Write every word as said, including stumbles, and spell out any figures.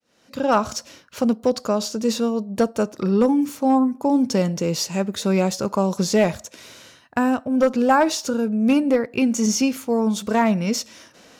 kracht van de podcast, het is wel dat dat longform content is, heb ik zojuist ook al gezegd. Uh, omdat luisteren minder intensief voor ons brein is,